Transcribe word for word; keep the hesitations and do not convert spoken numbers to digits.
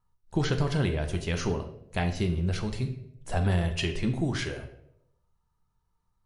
故事到这里啊就结束了，感谢您的收听，咱们只听故事。